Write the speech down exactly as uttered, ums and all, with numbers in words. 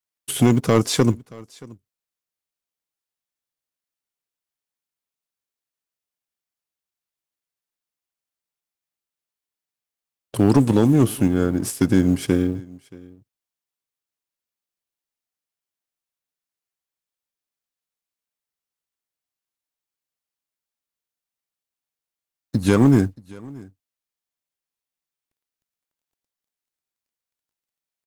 Üstüne bir tartışalım. Bir tartışalım. Doğru bulamıyorsun yani istediğin bir şeyi. Yani